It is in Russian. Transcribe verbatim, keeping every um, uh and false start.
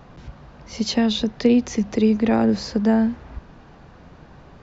сейчас же тридцать три градуса да